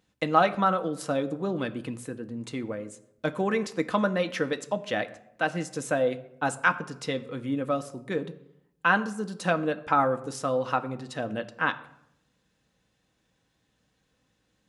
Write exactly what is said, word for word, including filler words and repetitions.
In like manner also, the will may be considered in two ways, according to the common nature of its object, that is to say, as appetitive of universal good, and as the determinate power of the soul having a determinate act.